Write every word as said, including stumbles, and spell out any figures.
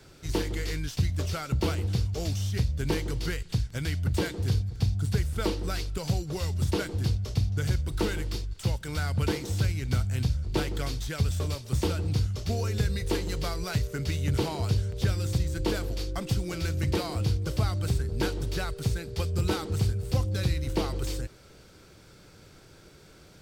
These nigga in the street to try to bite. Oh shit, the nigga bit, and they protected him. Cause they felt like the whole world respected him. The hypocritical, talking loud but ain't saying nothing. Like I'm jealous all of a sudden. Boy, let me tell you about life and being hard. Jealousy's a devil, I'm true and living God. The five percent, not the five percent, but the five percent. Fuck that eighty-five percent.